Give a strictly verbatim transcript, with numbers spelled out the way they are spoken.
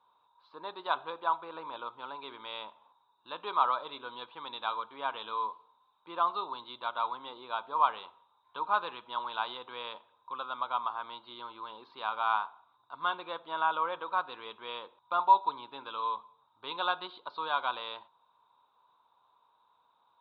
စနစ်တကျလွှဲပြောင်းပေးလိုက်မယ်လို့မျှော်လင့်ခဲ့ပေမဲ့လက်တွေ့မှာတော့အဲ့ဒီလိုမျိုးဖြစ်မနေတာကိုတွေ့ရတယ်လို့ပြည်ထောင်စုဝန်ကြီးဒေါက်တာဝင်းမြတ်အေးကပြောပါတယ်ဒုက္ခသည်တွေပြန်ဝင်လာရဲ့အတွက်ကုလသမဂ္ဂမဟာမင်းကြီးယုံ U N H C R ကအမှန်တကယ်ပြန်လာလိုတဲ့ဒုက္ခသည်တွေအတွက်ပံ့ပိုးကူညီသင့်တယ်လို့ဘင်္ဂလားဒေ့ရှ်အစိုးရကလည်း